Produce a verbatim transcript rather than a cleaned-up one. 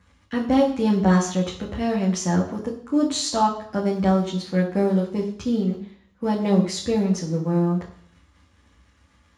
I begged the ambassador to prepare himself with a good stock of indulgence for a girl of fifteen who had no experience of the world.